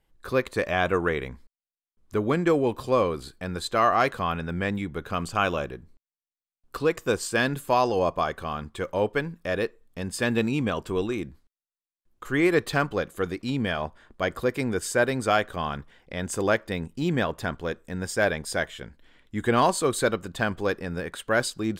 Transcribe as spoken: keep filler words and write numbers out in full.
Click to add a rating. The window will close and the star icon in the menu becomes highlighted. Click the Send Follow-up icon to open, edit, and send an email to a lead. Create a template for the email by clicking the Settings icon and selecting Email Template in the Settings section. You can also set up the template in the Express Leads